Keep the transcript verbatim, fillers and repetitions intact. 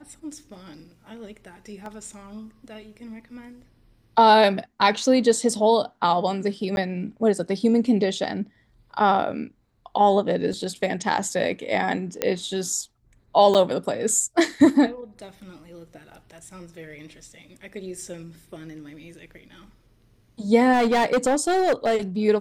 That sounds fun. I like that. Do you have a song that you can recommend? Um, actually, just his whole album, The Human, what is it? The Human Condition. Um, all of it is just fantastic, and it's just all over the place. I will definitely look that up. That sounds very interesting. I could use some fun in my music right now. Yeah, yeah. It's also like beautiful